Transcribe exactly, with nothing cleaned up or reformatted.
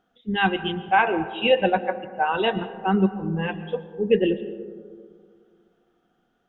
nave di entrare o uscire dalla capitale ammazzando commercio, fughe dello